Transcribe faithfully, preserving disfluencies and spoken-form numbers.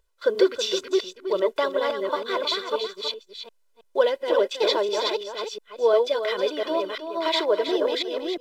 很对不起，我们耽误了你画画的时间。我来自我介绍一下，我叫卡梅利多，她是我的妹妹。